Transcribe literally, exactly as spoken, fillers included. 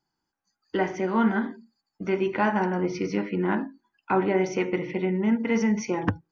La segona, dedicada a la decisió final, hauria de ser preferentment presencial.